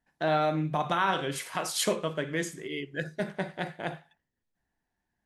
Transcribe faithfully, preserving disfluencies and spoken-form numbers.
ähm, barbarisch fast schon auf der gewissen Ebene.